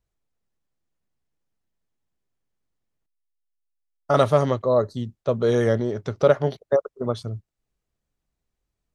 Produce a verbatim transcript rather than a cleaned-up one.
انا فاهمك اه اكيد. طب إيه يعني تقترح ممكن نعمل ايه مثلا؟